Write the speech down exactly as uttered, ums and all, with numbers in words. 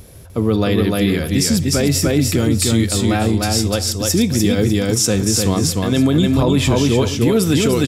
a related, a related video. video. This is this basically, is basically going, going to allow you to select a specific video, video and say this one, one, and then when and you then publish your short, viewers of the short